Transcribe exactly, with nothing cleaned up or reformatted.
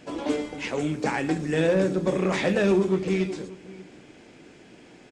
حومت على البلاد بالرحلة وبكيت